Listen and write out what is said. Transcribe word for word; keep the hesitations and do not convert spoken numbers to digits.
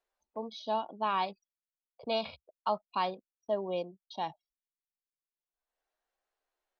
bownsio, ddaeth, cnicht, alpau, thywyn, chyff.